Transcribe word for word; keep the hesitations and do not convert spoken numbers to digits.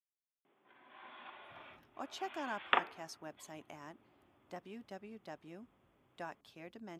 Or check out our podcast website at w w w dot care dementia